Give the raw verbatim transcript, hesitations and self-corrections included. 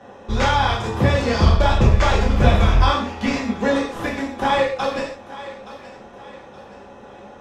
Live to tell you about the fight, because I'm getting really sick and tired of it.